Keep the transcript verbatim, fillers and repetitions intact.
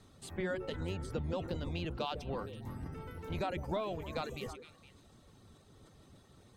spirit that needs the milk and the meat of God's word. You got to grow and you got to be a